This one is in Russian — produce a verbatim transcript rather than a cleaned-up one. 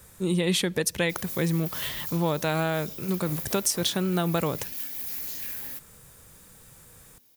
я еще пять проектов возьму. Вот, а ну как бы кто-то совершенно наоборот.